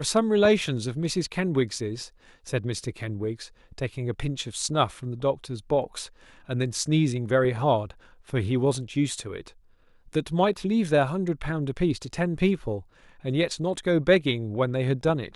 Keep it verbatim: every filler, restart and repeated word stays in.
"Are some relations of Missus Kenwigs's," said Mister Kenwigs, taking a pinch of snuff from the doctor's box, and then sneezing very hard, for he wasn't used to it, "that might leave their hundred pound apiece to ten people, and yet not go begging when they had done it?"